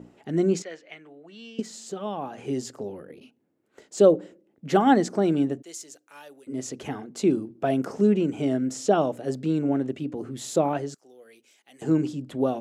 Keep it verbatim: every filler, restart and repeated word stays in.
And then he says, and we saw his glory. So John is claiming that this is eyewitness account too, by including himself as being one of the people who saw his glory and whom he dwelt.